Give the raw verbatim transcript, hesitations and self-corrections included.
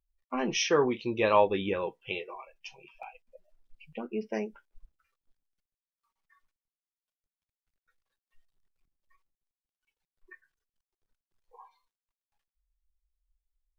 I'm sure we can get all the yellow painted on in twenty-five minutes. Don't you think?